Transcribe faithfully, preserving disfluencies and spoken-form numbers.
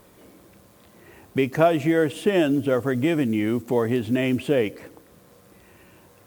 because your sins are forgiven you for his name's sake.